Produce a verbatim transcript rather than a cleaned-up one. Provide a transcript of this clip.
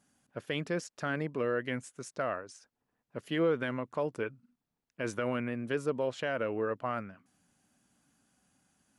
a faintest tiny blur against the stars, a few of them occulted, as though an invisible shadow were upon them.